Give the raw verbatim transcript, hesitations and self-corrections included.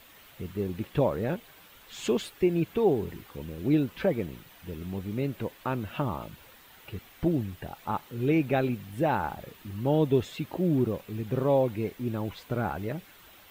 e del Victoria, sostenitori come Will Tregenny del movimento Unharmed, che punta a legalizzare in modo sicuro le droghe in Australia,